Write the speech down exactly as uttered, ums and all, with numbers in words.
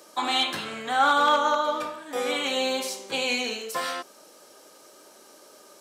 moment you know this is